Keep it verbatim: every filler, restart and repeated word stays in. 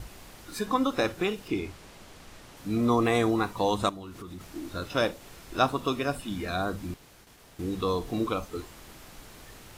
Secondo te perché non è una cosa molto diffusa? Cioè, la fotografia di nudo, comunque la fotografia